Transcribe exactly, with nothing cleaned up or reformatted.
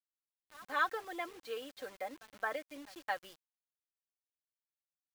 భాగములం జేయుచుండన్ బరసించి హవి